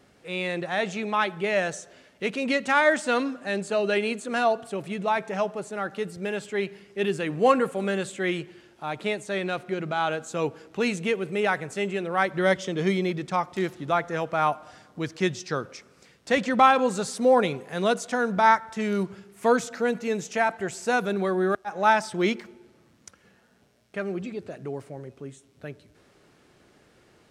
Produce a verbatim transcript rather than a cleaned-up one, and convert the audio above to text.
And as you might guess, it can get tiresome, and so they need some help. So if you'd like to help us in our kids' ministry, it is a wonderful ministry. I can't say enough good about it. So please get with me. I can send you in the right direction to who you need to talk to if you'd like to help out with Kids Church. Take your Bibles this morning, and let's turn back to First Corinthians chapter seven, where we were at last week. Kevin, would you get that door for me, please? Thank you.